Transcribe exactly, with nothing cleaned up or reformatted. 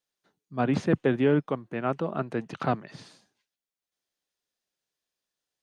Maryse perdió el campeonato ante James.